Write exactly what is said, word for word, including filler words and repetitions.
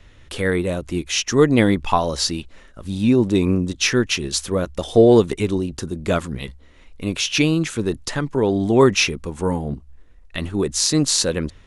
carried out the extraordinary policy of yielding the churches throughout the whole of Italy to the government in exchange for the temporal lordship of Rome, and who had since set him